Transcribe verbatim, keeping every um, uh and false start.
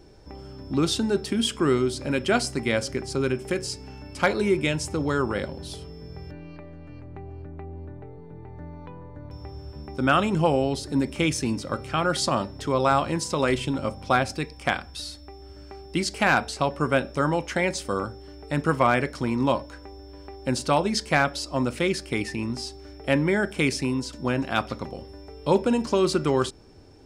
Loosen the two screws and adjust the gasket so that it fits tightly against the wear rails. The mounting holes in the casings are countersunk to allow installation of plastic caps. These caps help prevent thermal transfer and provide a clean look. Install these caps on the face casings and mirror casings when applicable. Open and close the doors